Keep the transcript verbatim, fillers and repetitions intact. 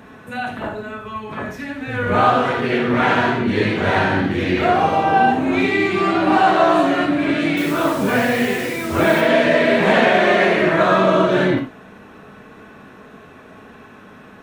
The hell of a way to be rollicking randy dandy. Oh, we will roll and we will way, way, hey, rolling.